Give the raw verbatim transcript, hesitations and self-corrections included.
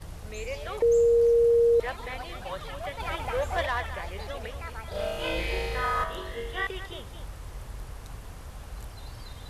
मेरे तो जब मैंने वॉशिंगटन के लोकल आर्ट गैलरियों में देखी